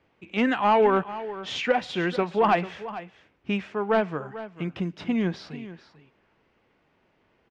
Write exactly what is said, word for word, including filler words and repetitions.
In our stressors of life, He forever and continuously